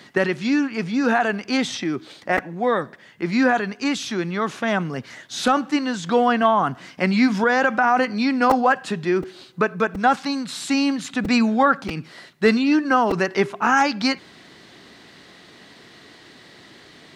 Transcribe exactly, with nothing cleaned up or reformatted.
That if you, if you had an issue at work, if you had an issue in your family, something is going on and you've read about it and you know what to do, but, but nothing seems to be working, then you know that if I get